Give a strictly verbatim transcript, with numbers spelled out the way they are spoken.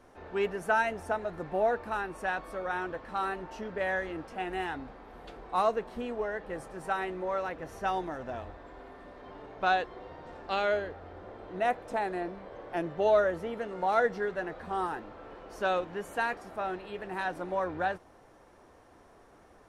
We designed some of the bore concepts around a Kahn Tubarian ten M. All the key work is designed more like a Selmer though. But our neck tenon and bore is even larger than a Kahn. So this saxophone even has a more res